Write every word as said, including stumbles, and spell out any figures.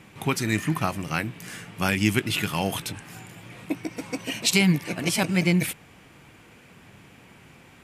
kurz in den Flughafen rein, weil hier wird nicht geraucht. Stimmt. Und ich habe mir den